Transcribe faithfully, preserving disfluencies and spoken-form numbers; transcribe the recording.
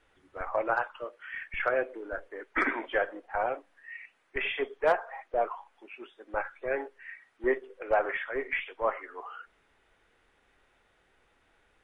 و حالا حتی شاید دولت جدید هم به شدت در خصوص مسکن یک روش‌های اشتباهی رو